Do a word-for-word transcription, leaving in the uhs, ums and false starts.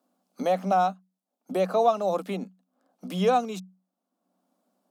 मेघना, बेखौ आंनो हरफिन। बियो आंनि